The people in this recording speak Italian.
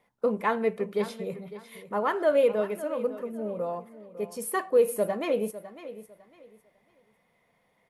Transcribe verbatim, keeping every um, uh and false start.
Con calma e per piacere. Ma quando vedo che sono contro un muro, che ci sta questo, che a me mi dis-